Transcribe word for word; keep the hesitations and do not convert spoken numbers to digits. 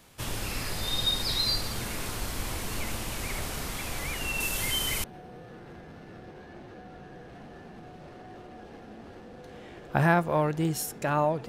I have already scouted